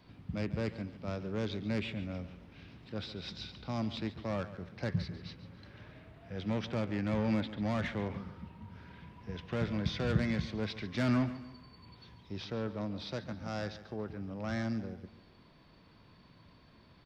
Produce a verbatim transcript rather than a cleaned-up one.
made vacant by the resignation of Justice Tom C. Clark of Texas. As most of you know, Mister Marshall is presently serving as Solicitor General. He served on the second highest court in the land,